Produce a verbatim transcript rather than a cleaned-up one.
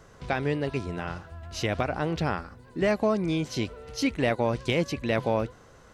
가면 나기나 셰바르 앙차 레고 니직 직 레고 제직 레고